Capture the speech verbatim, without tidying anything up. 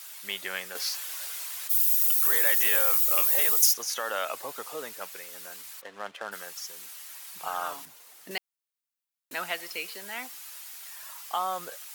me doing this great idea of, of hey, let's let's start a, a poker clothing company and then and run tournaments and wow. um, no hesitation there. Um,